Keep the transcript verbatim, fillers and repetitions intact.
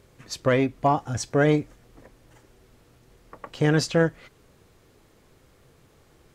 spray a spray canister.